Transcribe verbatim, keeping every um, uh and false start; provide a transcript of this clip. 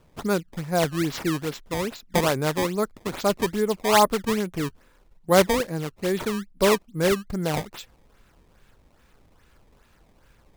meant to have you see this place, but I never looked for such a beautiful opportunity. Weather and occasion both made to match.